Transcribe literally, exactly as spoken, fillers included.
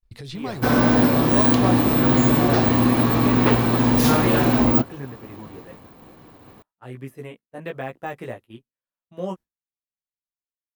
Because you yeah. might നിന്ന് പിടികൂടിയത്. ഐബിസിനെ തന്റെ ബാക്ക് പാക്കിലാക്കി മോ